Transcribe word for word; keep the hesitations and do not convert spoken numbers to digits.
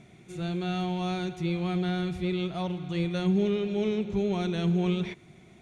السماوات وما في الأرض له الملك وله الحمد